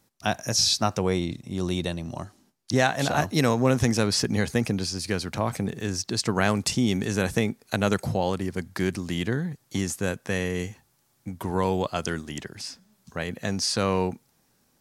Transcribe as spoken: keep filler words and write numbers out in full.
I, that's just not the way you, you lead anymore. Yeah, and so. I, you know, one of the things I was sitting here thinking just as you guys were talking is just around team is that I think another quality of a good leader is that they grow other leaders, right? And so